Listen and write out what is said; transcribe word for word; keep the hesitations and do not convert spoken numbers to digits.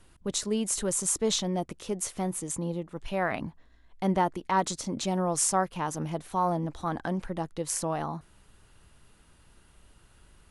which leads to a suspicion that the kids' fences needed repairing, and that the Adjutant General's sarcasm had fallen upon unproductive soil.